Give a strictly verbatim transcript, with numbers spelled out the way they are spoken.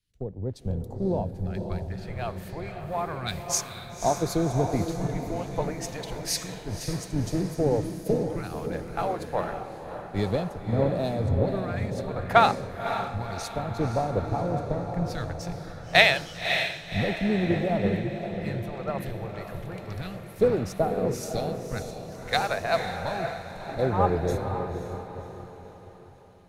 Port Richmond cool off tonight by dishing out free water ice. Officers with the twenty-fourth Police District scooped the Tasty Gin for a full crowd at Howard's Park. The event, known as Water Ice with a Cop, was sponsored by the Howard's Park Conservancy. And no community gathering in Philadelphia would be complete without Philly-style salt pretzels. Gotta have them both. Everybody did.